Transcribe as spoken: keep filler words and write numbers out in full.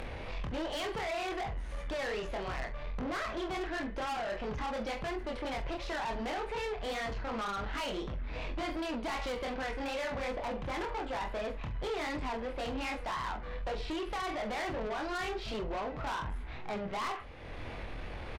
The answer is scary similar. Not even her daughter can tell the difference between a picture of Middleton and her mom, Heidi. This new Duchess impersonator wears identical dresses and has the same hairstyle, but she says there's one line she won't cross, and that's